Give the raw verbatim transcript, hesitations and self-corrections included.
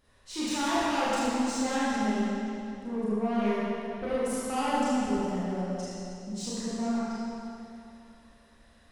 She tried hard to reach down to him through the water, but it was far deeper than it looked, and she could not.